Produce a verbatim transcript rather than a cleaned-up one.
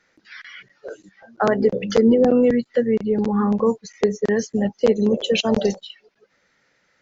Abadepite ni bamwe bitabiriye umuhango wo gusezera Senateri Mucyo Jean de Dieu